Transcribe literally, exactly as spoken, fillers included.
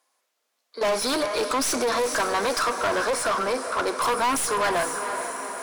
La ville est considérée comme la métropole réformée pour les provinces wallonnes.